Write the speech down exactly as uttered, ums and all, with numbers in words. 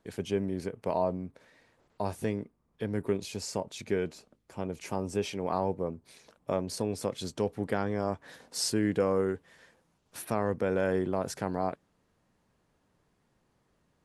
for gym music, but um, I think Immigrant's just such a good kind of transitional album. Um, songs such as Doppelganger, Pseudo, Farabelle, Lights Camera